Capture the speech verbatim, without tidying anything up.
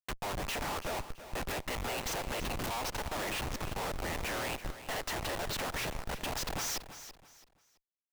before the trial. The victim made submitting false declarations before a grand jury and attempted obstruction of justice.